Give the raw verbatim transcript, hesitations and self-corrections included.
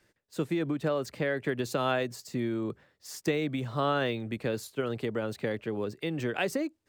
Sofia Boutella's character decides to stay behind because Sterling K. Brown's character was injured. I say